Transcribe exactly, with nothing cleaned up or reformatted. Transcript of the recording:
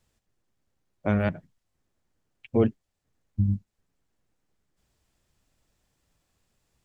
آه، قول.